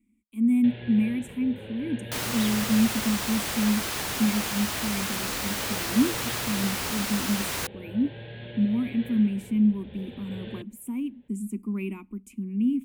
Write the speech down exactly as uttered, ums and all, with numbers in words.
And then Maritime Career Day. We're going to be hosting Maritime Career Day again, um, will be in the spring. More information will be on our website. This is a great opportunity